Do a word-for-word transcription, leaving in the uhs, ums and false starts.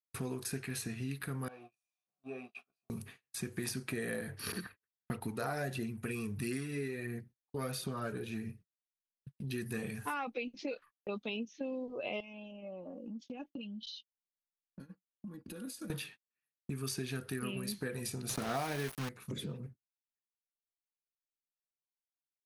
falou que você quer ser rica, mas e aí, tipo assim, você pensa o que é faculdade, é empreender? Qual é a sua área de, de ideia? Ah, eu penso, eu penso é, em ser atriz. Muito interessante. E você já teve alguma Sim. experiência nessa área? Como é que funciona?